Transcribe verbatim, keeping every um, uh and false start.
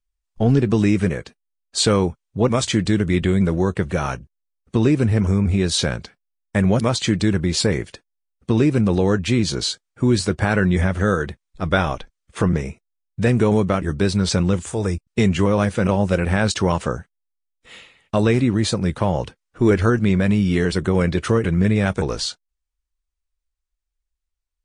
Only to believe in it. So, what must you do to be doing the work of God? Believe in Him whom He has sent. And what must you do to be saved? Believe in the Lord Jesus, who is the pattern you have heard about from me. Then go about your business and live fully, enjoy life and all that it has to offer. A lady recently called, who had heard me many years ago in Detroit and Minneapolis.